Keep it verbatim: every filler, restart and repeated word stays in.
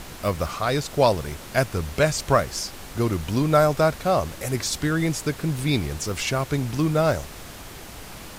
of the highest quality at the best price. Go to Blue Nile dot com and experience the convenience of shopping Blue Nile.